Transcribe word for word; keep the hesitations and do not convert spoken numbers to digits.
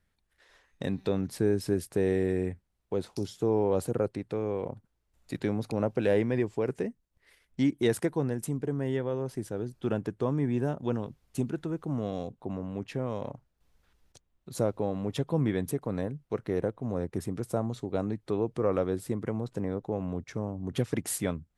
Entonces, este, pues justo hace ratito sí tuvimos como una pelea ahí medio fuerte. Y, y es que con él siempre me he llevado así, ¿sabes? Durante toda mi vida, bueno, siempre tuve como, como mucho, o sea, como mucha convivencia con él, porque era como de que siempre estábamos jugando y todo, pero a la vez siempre hemos tenido como mucho, mucha fricción.